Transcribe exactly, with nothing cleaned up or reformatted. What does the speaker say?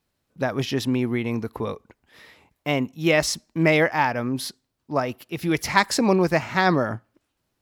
That was just me reading the quote. And yes, Mayor Adams, like if you attack someone with a hammer,